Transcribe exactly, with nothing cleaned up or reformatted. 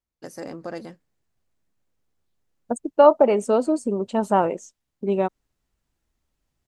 se ven por allá? Más que todo perezosos y muchas aves, digamos.